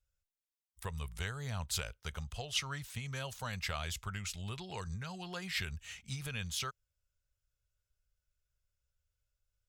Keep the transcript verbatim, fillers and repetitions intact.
From the very outset, the compulsory female franchise produced little or no elation, even in certain